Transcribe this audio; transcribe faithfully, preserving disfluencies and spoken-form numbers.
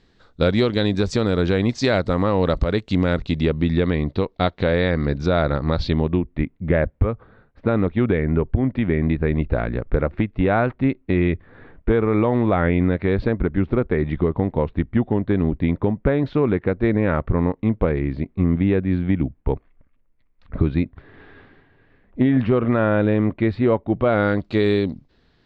La riorganizzazione era già iniziata, ma ora parecchi marchi di abbigliamento, acca e emme, Zara, Massimo Dutti, Gap, stanno chiudendo punti vendita in Italia per affitti alti e per l'online, che è sempre più strategico e con costi più contenuti. In compenso le catene aprono in paesi in via di sviluppo. Così Il Giornale, che si occupa anche